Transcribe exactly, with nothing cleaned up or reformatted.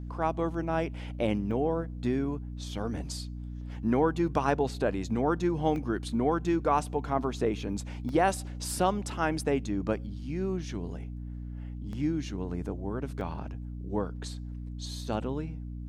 crop overnight, and nor do sermons, nor do Bible studies, nor do home groups, nor do gospel conversations. Yes, sometimes they do, but usually, usually the Word of God works subtly